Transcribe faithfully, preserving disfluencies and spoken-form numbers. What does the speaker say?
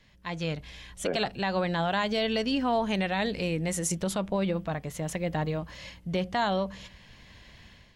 ayer. Así sí. que la, la gobernadora ayer le dijo, general, eh, necesito su apoyo para que sea secretario de Estado.